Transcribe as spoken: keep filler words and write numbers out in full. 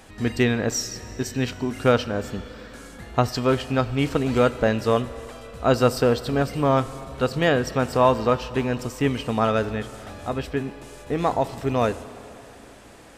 mit denen es ist nicht gut Kirschen essen. Hast du wirklich noch nie von ihnen gehört, Benson? Also das höre ich zum ersten Mal. Das Meer ist mein Zuhause, solche Dinge interessieren mich normalerweise nicht. Aber ich bin immer offen für Neues.